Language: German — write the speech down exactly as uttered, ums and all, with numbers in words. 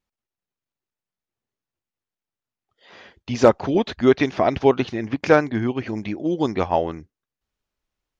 Dieser Code gehört den verantwortlichen Entwicklern gehörig um die Ohren gehauen.